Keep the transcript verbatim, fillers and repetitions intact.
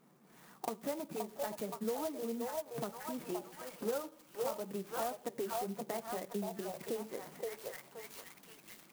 Alternatives such as lower limb prosthesis will probably serve the patient better in these cases.